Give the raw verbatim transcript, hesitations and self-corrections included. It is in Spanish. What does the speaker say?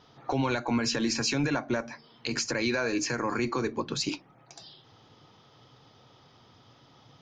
como la comercialización de la plata, extraída del Cerro Rico de Potosí.